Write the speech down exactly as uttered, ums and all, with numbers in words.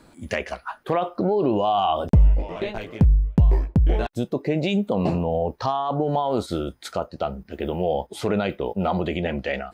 痛いから。トラックボールは、ずっとケンジントンのターボマウス使ってたんだけども、それないと何もできないみたいな